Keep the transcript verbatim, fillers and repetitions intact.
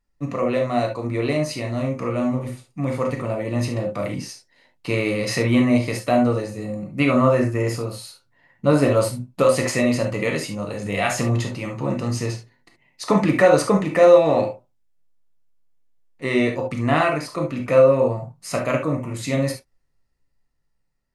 un problema con violencia, ¿no? Hay un problema muy, muy fuerte con la violencia en el país, que se viene gestando desde, digo, no desde esos, no desde los dos sexenios anteriores, sino desde hace mucho tiempo. Entonces, es complicado, es complicado eh, opinar, es complicado sacar conclusiones